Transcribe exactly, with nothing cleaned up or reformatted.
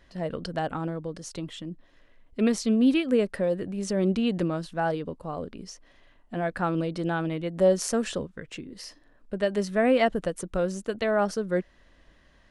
entitled to that honorable distinction, it must immediately occur that these are indeed the most valuable qualities, and are commonly denominated the social virtues, but that this very epithet supposes that there are also virtues